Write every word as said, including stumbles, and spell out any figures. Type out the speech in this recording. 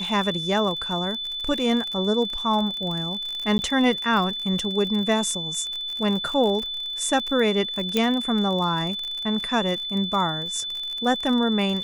have it a yellow color, put in a little palm oil and turn it out into wooden vessels. When cold, separate it again from the lye and cut it in bars. Let them remain